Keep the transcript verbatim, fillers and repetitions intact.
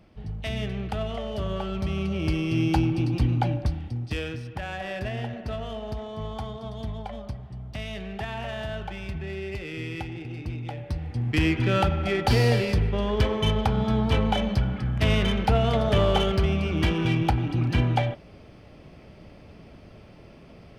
And call me, just dial and call, and I'll be there. Pick up your telephone and call me.